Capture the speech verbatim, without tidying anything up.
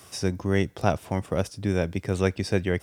It's a great platform for us to do that because like you said, you're